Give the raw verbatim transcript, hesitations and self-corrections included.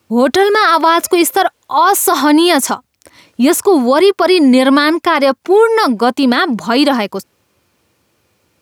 होटलमा आवाजको स्तर असहनीय छ, यसको वरिपरि निर्माण कार्य पूर्ण गतिमा भइरहेको छ।